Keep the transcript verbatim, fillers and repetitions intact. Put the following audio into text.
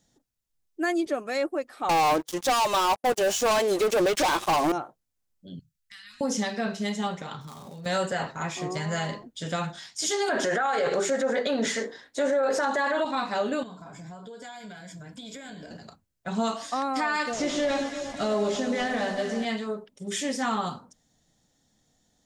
那你准备会考执照吗？或者说你就准备转行了？嗯，目前更偏向转行，我没有再花时间在执照上。哦、其实那个执照也不是就是应试，就是像加州的话还有六门考试，还要多加一门什么地震的那个。然后它其实、哦、呃，我身边人的经验就不是像